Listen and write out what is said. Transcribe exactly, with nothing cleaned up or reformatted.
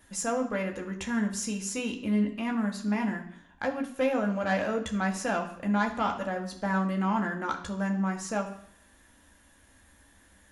I celebrated the return of C C in an amorous manner, I would fail in what I owed to myself, and I thought that I was bound in honor not to lend myself